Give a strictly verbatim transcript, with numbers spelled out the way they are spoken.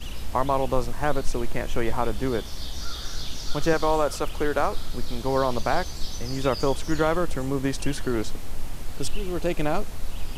Our model doesn't have it, so we can't show you how to do it. Once you have all that stuff cleared out, we can go around the back and use our Phillips screwdriver to remove these two screws. The screws were taken out.